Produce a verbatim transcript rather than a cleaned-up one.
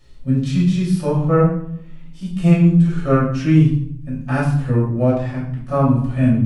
When Gigi saw her, he came to her tree and asked her what had become of him.